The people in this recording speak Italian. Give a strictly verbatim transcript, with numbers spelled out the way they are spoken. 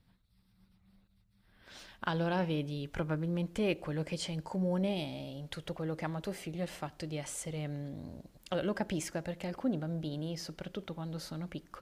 Allora vedi, probabilmente quello che c'è in comune in tutto quello che ama tuo figlio è il fatto di essere... mm, allora, lo capisco, eh, perché alcuni bambini, soprattutto quando sono piccoli,